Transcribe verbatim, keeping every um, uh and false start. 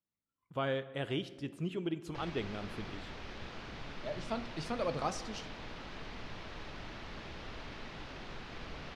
Weil er regt jetzt nicht unbedingt zum Andenken an, finde ich. Ja, ich fand, ich fand aber drastisch...